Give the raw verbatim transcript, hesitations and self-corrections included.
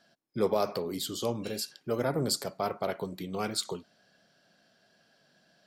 Lobato y sus hombres lograron escapar para continuar escoltando.